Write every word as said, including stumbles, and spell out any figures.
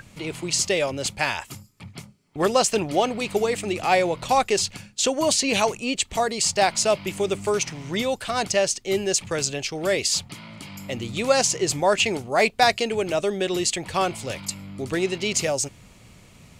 if we stay on this path. We're less than one week away from the Iowa caucus, so we'll see how each party stacks up before the first real contest in this presidential race. And the U S is marching right back into another Middle Eastern conflict. We'll bring you the details.